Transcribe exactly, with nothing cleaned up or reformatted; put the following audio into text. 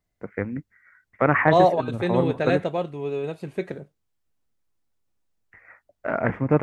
انت فاهمني؟ فانا حاسس اه ان الحوار و2003 مختلف. برضو نفس الفكره. ألفين وتلاتة